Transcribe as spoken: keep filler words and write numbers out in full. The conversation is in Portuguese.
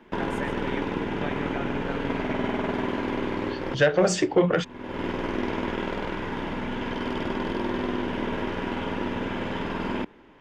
Já classificou para